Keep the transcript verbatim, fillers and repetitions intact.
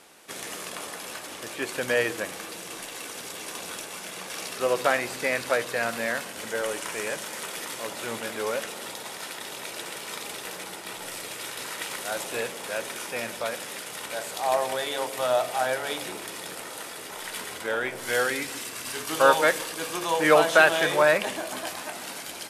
It's just amazing. Little tiny standpipe down there. You can barely see it. I'll zoom into it. That's it. That's the standpipe. That's our way of uh, aerating. Very, very the perfect. Old, the, the old-fashioned way. way.